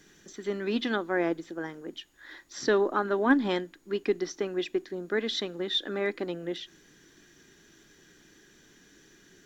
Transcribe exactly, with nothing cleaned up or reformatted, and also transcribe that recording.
in regional varieties of language. So on the one hand, we could distinguish between British English, American English,